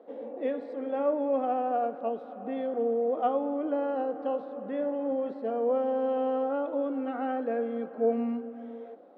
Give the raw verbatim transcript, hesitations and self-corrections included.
اصلوها فاصبروا أو لا تصبروا سواء عليكم